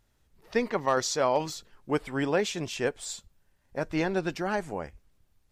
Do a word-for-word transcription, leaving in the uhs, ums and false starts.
think of ourselves with relationships at the end of the driveway.